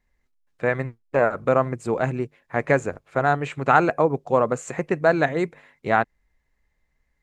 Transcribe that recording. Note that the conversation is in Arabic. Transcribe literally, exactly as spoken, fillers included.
فاهم انت؟ بيراميدز واهلي هكذا، فانا مش متعلق قوي بالكوره، بس حته بقى اللعيب يعني.